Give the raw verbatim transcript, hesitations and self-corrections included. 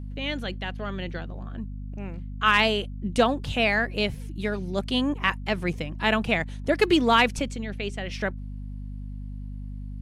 fans, like that's where I'm going to draw the line. Mm. I don't care if you're looking at everything. I don't care. There could be live tits in your face at a strip